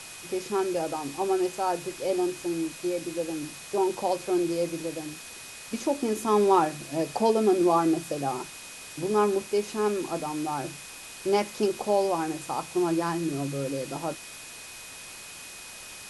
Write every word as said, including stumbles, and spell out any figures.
muhteşem bir adam. Ama mesela Duke Ellington diyebilirim, John Coltrane diyebilirim. Birçok insan var. E, Coleman var mesela. Bunlar muhteşem adamlar. Nat King Cole var mesela, aklıma gelmiyor böyle daha